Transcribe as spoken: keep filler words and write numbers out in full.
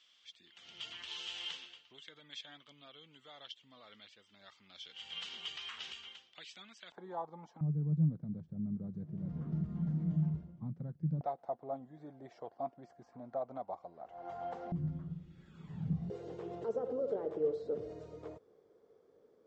işləyib. Rusiyada meşə yanğınları nüvə araşdırmaları mərkəzinə yaxınlaşır. Pakistanın səfiri yardım üçün Azərbaycan vətəndaşlarına müraciət elədi. Antarktidada tapılan yüz illik Şotland viskisinin dadına baxırlar. Azadlıq Radiosu.